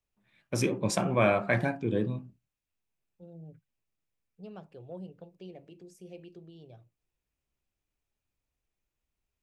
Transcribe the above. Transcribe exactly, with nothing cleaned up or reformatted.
Các dữ liệu có sẵn và khai thác từ đấy thôi. Ừ. Nhưng mà kiểu mô hình công ty là bê hai xê hay bê hai bê nhỉ?